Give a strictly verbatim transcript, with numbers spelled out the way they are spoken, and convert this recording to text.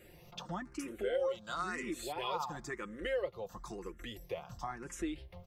twenty-four. Very nice. Wow. Now it's going to take a miracle for Cole to beat that. All right, let's see.